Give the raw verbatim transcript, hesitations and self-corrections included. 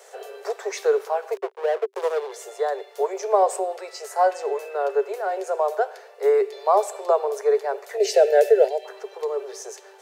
bu tuşları farklı şekillerde kullanabilirsiniz. Yani oyuncu mouse'u olduğu için sadece oyunlarda değil, aynı zamanda e, mouse kullanmanız gereken bütün işlemlerde rahatlıkla kullanabilirsiniz.